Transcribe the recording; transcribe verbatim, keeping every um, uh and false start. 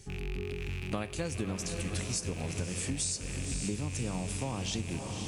Dans la classe de l'institutrice Laurence Dreyfus, les vingt et un enfants âgés de